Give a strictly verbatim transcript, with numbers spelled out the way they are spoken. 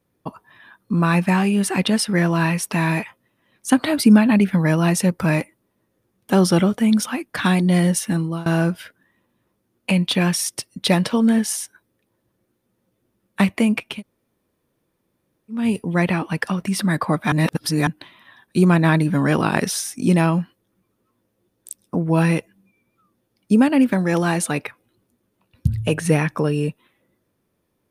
My values, I just realized that sometimes you might not even realize it, but those little things like kindness and love and just gentleness, I think can you might write out like, "Oh, these are my core values." Yeah. You might not even realize, you know, what you might not even realize like exactly